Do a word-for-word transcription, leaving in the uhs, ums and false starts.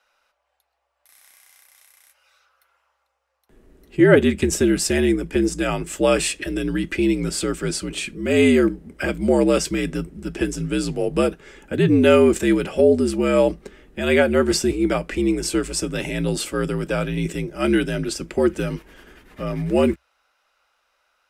Here I did consider sanding the pins down flush and then repainting the surface, which may or have more or less made the, the pins invisible, but I didn't know if they would hold as well, and I got nervous thinking about painting the surface of the handles further without anything under them to support them. Um, one